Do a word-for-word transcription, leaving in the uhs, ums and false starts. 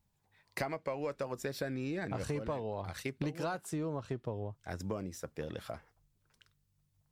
כמה פרוע אתה רוצה שאני אהיה? הכי פרוע. הכי פרוע. לקראת סיום הכי פרוע. אז בוא אני אספר לך.